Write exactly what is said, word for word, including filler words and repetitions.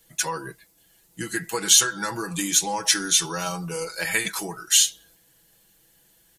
target. You could put a certain number of these launchers around uh, a headquarters.